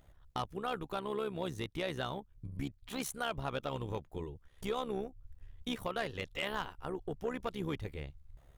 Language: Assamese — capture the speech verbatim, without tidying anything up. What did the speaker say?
আপোনাৰ দোকানলৈ মই যেতিয়াই যাওঁ বিতৃষ্ণাৰ ভাৱ এটা অনুভৱ কৰোঁ, কিয়নো ই সদায় লেতেৰা আৰু অপৰিপাটি হৈ থাকে।